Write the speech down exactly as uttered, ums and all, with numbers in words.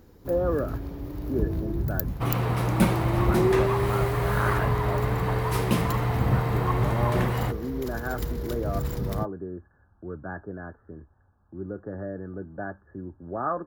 error here inside three and a half week layoff for the holidays. We're back in action. We look ahead and look back to wild